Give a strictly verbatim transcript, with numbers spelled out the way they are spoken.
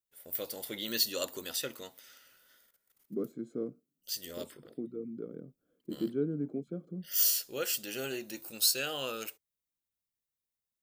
Enfin, entre guillemets, c'est du rap commercial, quoi. Bah, c'est ça. C'est du rap. Pas trop d'âme derrière. Et t'es déjà allé à des concerts, toi? Ouais, je suis déjà allé à des concerts. Euh,